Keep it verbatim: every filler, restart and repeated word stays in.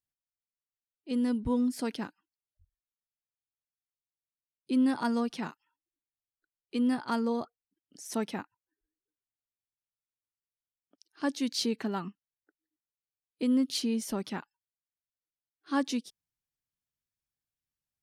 Ina bung soka. Ina aloka. Ina alo soka. Haju chi kalang. Ina chi soka. Haju